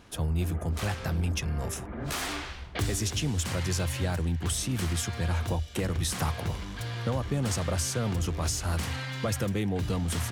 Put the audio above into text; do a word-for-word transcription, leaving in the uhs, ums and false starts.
a um nível completamente novo. Existimos para desafiar o impossível e superar qualquer obstáculo. Não apenas abraçamos o passado, mas também moldamos o futuro.